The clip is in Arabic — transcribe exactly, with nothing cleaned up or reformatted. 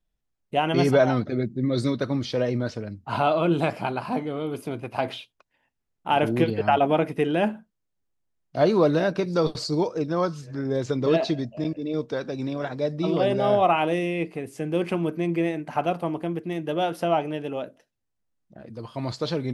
يعني ايه بقى مثلا، لما بتبقى مزنوق تاكل من الشرقي مثلا؟ هقول لك على حاجه بقى بس ما تضحكش. عارف قول يا كبده عم. على بركه الله؟ ايوه، لا كبده والسجق اللي هو السندوتش ب لا، اتنين جنيه وب تلاتة جنيه والحاجات دي الله ولا؟ ينور عليك. السندوتش ام اتنين جنيه، انت حضرته لما كان ب اتنين، ده بقى ب سبعة جنيه دلوقتي. ده ب خمستاشر